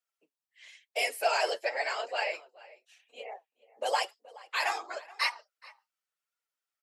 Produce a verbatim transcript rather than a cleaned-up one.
And so I looked at her and I was like, yeah. But like, I don't really, I,